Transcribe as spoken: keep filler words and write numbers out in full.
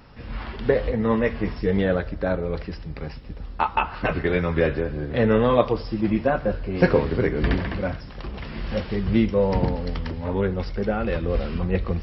Beh, non è che sia mia la chitarra, l'ho chiesto in prestito. Ah, ah, perché lei non viaggia? E non ho la possibilità perché... D'accordo, prego. Grazie. Perché vivo, lavoro in ospedale, allora non mi è consentito.